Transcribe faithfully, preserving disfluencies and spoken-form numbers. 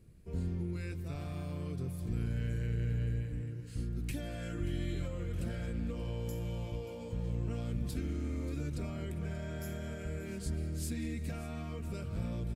without a flame. Carry your candle, run to the darkness, seek out the help.